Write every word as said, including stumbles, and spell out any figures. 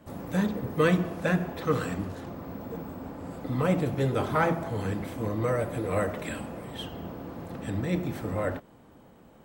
That might, that time might have been the high point for American art galleries, and maybe for art